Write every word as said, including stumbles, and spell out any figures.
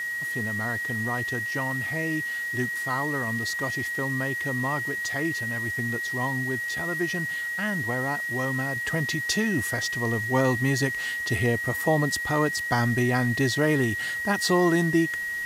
In American writer John Hay, Luke Fowler on the Scottish filmmaker Margaret Tate and Everything That's Wrong with Television, and we're at WOMAD twenty-two Festival of World Music to hear performance poets Bambi and Disraeli. That's all in the